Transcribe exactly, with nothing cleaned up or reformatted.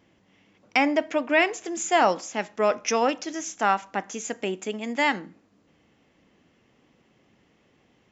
And the programmes themselves have brought joy to the staff participating in them.